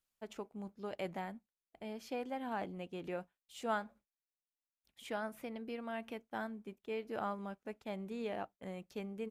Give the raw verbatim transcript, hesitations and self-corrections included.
çok mutlu eden e, şeyler haline geliyor. Şu an şu an senin bir marketten Didgeridoo almakla kendi ya- e, kendin